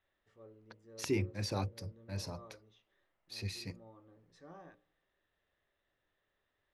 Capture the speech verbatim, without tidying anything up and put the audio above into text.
fogli di Sì, zero virgola zero sei esatto, esatto. nemmeno quattordici, Sì, neanche sì. limone. Secondo me